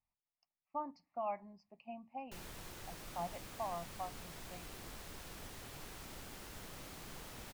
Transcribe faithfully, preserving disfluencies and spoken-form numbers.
Front gardens became paved as private car parking spaces.